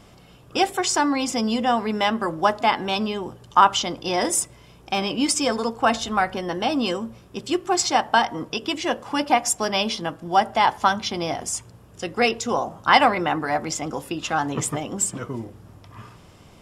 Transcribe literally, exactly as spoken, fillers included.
If for some reason you don't remember what that menu option is, and you see a little question mark in the menu, if you push that button, it gives you a quick explanation of what that function is. It's a great tool. I don't remember every single feature on these things. No.